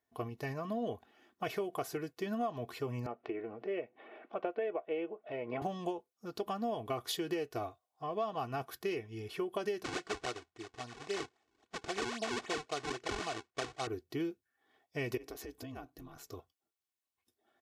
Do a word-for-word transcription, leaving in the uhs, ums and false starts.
かみたいなのを、まあ、評価するっていうのが目標になっているので、まあ、例えば英語、えー、日本語とかの学習データはまあなくて、評価データだけあるっていう感じで、多言語の評価データがまあいっぱいあるっていうデータセットになってますと。